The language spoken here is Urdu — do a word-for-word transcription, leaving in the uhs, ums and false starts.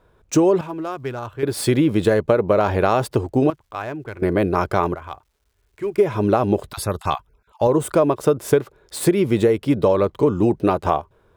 چول حملہ بالآخر سری وجے پر براہ راست حکومت قائم کرنے میں ناکام رہا، کیونکہ حملہ مختصر تھا اور اس کا مقصد صرف سری وجے کی دولت کو لوٹنا تھا۔